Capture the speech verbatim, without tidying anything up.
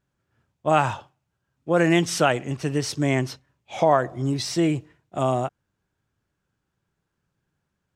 Wow, what an insight into this man's heart. And you see uh,